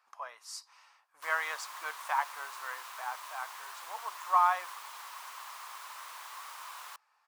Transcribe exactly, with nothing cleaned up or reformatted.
place. Various good factors, various bad factors. And what will drive